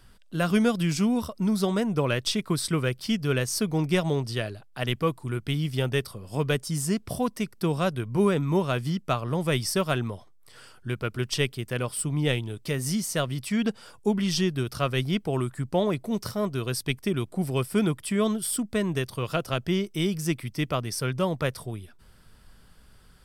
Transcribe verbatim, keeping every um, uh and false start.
La rumeur du jour nous emmène dans la Tchécoslovaquie de la Seconde Guerre mondiale, à l'époque où le pays vient d'être rebaptisé Protectorat de Bohême-Moravie par l'envahisseur allemand. Le peuple tchèque est alors soumis à une quasi-servitude, obligé de travailler pour l'occupant et contraint de respecter le couvre-feu nocturne sous peine d'être rattrapé et exécuté par des soldats en patrouille.